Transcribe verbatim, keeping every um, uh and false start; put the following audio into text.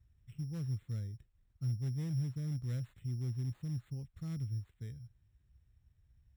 He was afraid, and within his own breast he was in some sort proud of his fear.